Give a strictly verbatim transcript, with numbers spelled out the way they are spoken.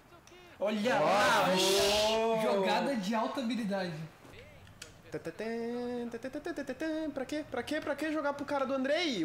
Olha lá! Oh. Jogada de alta habilidade. Pra quê? Pra quê? Pra quê jogar pro cara do Andrei?